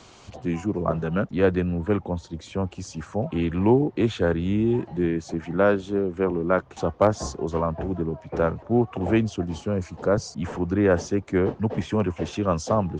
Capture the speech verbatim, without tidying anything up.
du jour au lendemain, il y a de nouvelles constructions qui s'y font et l'eau est charriée de ce village vers le lac. Ça passe aux alentours de l'hôpital. Pour trouver une solution efficace, il faudrait assez que nous puissions réfléchir ensemble